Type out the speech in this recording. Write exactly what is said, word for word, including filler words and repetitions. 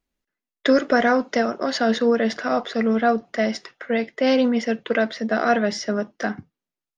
Turba raudtee on osa suurest Haapsalu raudteest, projekteerimisel tuleb seda arvesse võtta.